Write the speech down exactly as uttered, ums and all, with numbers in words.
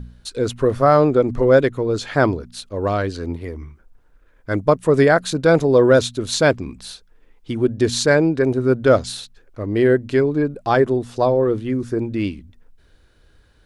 as profound and poetical as Hamlet's, arise in him. And but for the accidental arrest of sentence, he would descend into the dust, a mere gilded, idle flower of youth indeed.